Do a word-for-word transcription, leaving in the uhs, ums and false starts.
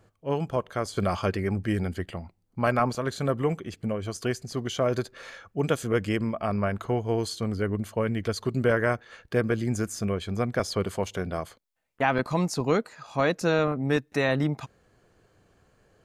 eurem Podcast für nachhaltige Immobilienentwicklung. Mein Name ist Alexander Blunk, ich bin euch aus Dresden zugeschaltet und dafür übergeben an meinen Co-Host und sehr guten Freund Niklas Guttenberger, der in Berlin sitzt und euch unseren Gast heute vorstellen darf. Ja, willkommen zurück. Heute mit der lieben